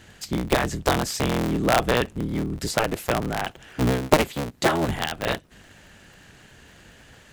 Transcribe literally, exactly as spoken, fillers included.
you guys have done a scene, you love it, you decide to film that. Mm-hmm. But if you don't have it,